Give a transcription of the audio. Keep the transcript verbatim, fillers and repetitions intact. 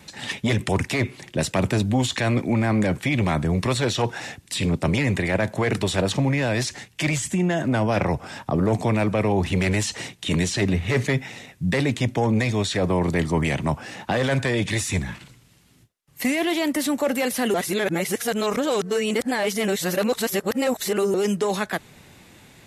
y el por qué las partes buscan una firma de un proceso, sino también entregar acuerdos a las comunidades, Cristina Navarro habló con Álvaro Jiménez, quien es el jefe del equipo negociador del gobierno. Adelante, Cristina. Fidel oyentes, un cordial saludo.